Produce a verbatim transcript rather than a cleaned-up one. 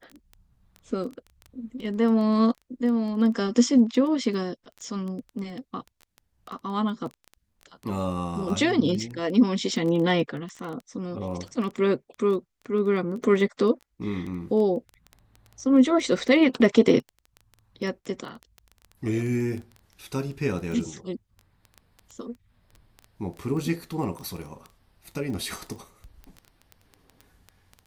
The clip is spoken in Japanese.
そう。いや、でも、でも、なんか私、上司が、そのね、あ、あ合わなかった。もうああ、なる10ほどね。人しか日本支社にないからさ、その一つああ、のプロ、プロ、プログラム、プロジェクトうんを、その上司と二人だけでやってた。うん。ええ、二人ペアでやるんだ。そう。そう。もうプロジェクトなのか、それは。二人の仕事。